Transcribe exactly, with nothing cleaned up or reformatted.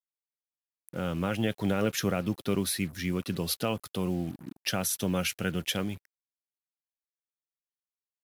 Máš nejakú najlepšiu radu, ktorú si v živote dostal, ktorú často máš pred očami?